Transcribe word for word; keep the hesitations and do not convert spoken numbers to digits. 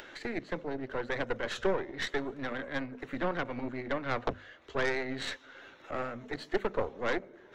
succeed simply because they have the best stories. They, you know, and if you don't have a movie, you don't have plays, um, it's difficult, right?